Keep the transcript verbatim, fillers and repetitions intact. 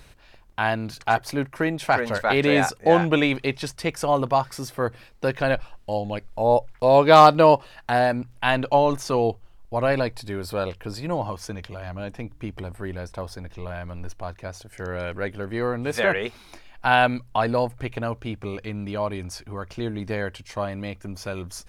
and absolute cringe factor. Cringe factor it is yeah, unbelievable. Yeah. It just ticks all the boxes for the kind of oh my oh oh god no. Um, and also what I like to do as well, because you know how cynical I am, and I think people have realised how cynical I am on this podcast if you're a regular viewer and listener. Very. Um, I love picking out people in the audience who are clearly there to try and make themselves